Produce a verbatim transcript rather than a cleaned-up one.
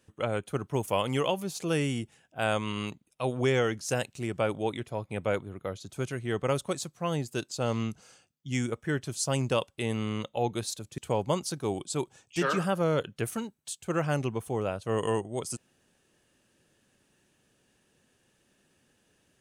uh, Twitter profile, and you're obviously um, aware exactly about what you're talking about with regards to Twitter here, but I was quite surprised that um, you appear to have signed up in August of twelve months ago. So did sure. you have a different Twitter handle before that, or, or what's the...